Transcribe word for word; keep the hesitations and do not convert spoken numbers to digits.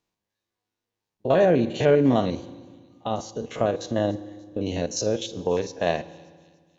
"Why are you carrying money?" asked the tribesman when he had searched the boy's bag.